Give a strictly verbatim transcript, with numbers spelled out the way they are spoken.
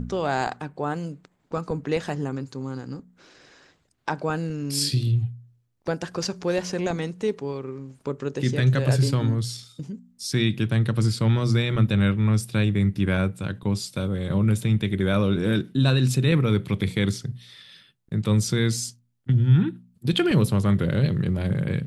a, a cuán, cuán compleja es la mente humana, ¿no? A cuán, Sí, cuántas cosas puede hacer la mente por, por qué tan protegerte a capaces ti mismo. somos, Ujú. sí, qué tan capaces somos de mantener nuestra identidad a costa de, o nuestra integridad, o el- la del cerebro de protegerse. Entonces, ujú. De hecho, me gusta bastante, ¿eh? Mira, eh,